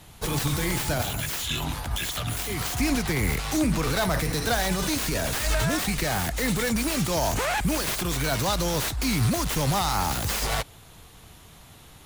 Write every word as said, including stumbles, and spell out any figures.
Futurista. Extiéndete, un programa que te trae noticias, música, emprendimiento, nuestros graduados y mucho más.